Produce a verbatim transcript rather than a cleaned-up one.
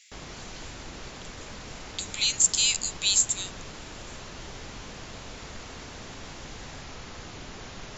Дублинские убийства.